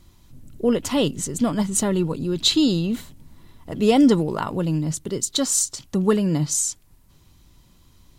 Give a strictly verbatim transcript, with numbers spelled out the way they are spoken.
all it takes. It's not necessarily what you achieve at the end of all that willingness, but it's just the willingness